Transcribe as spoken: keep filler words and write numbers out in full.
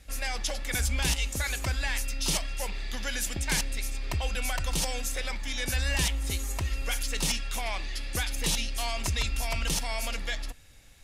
Now choking asthmatics, anaphylactic, shot from gorillas with tactics. Holding microphones till I'm feeling galactic. Raps elite calm, raps elite arms, napalm in the palm on the vet.